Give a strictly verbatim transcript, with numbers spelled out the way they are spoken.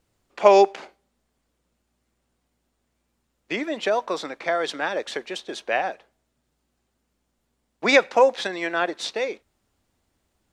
Pope. The evangelicals and the charismatics are just as bad. We have popes in the United States.